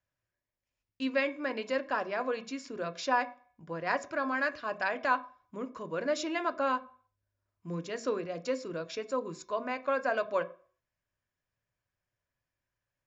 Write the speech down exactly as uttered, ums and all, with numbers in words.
Event manager कार्यावळीची सुरक्षाय बऱ्याच प्रमाणांत हाताळटा म्हूण खबर नाशिल्लें म्हाका. म्हजे सोयऱ्याचे सुरक्षेचो हुस्को मेकळो जालो पळ.